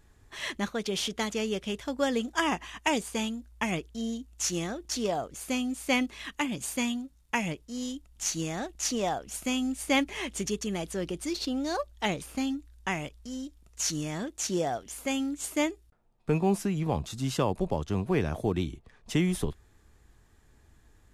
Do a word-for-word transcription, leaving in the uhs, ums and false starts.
那或者是大家也可以透过零二二三二一九九三三二三二一九九三三直接进来做一个咨询哦，二三二一九九三三。本公司以往之绩效不保证未来获利，且与所